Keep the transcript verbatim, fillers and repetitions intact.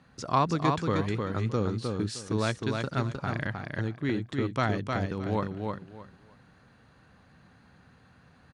is obligatory on those who selected the umpire and agreed to abide by the award.